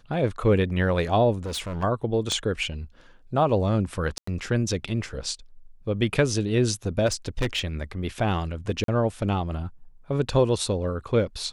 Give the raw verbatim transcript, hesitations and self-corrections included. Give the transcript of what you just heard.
I have quoted nearly all of this remarkable description, not alone for its intrinsic interest, but because it is the best depiction that can be found of the general phenomena of a total solar eclipse.